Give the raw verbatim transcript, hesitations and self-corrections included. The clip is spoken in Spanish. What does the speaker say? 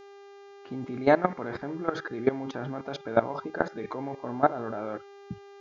Quintiliano, por ejemplo, escribió muchas notas pedagógicas de cómo formar al orador.